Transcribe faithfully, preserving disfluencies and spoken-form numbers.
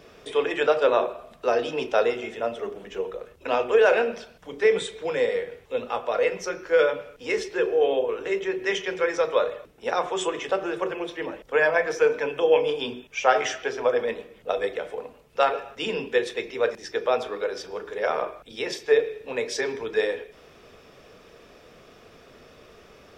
Este o lege dată la, la limita legii finanțelor publice locale. În al doilea rând, putem spune în aparență că este o lege descentralizatoare. Ea a fost solicitată de foarte mulți primari. Părerea mea că, că în două mii șaisprezece se va reveni la vechea formă. Dar din perspectiva discrepanțelor care se vor crea, este un exemplu de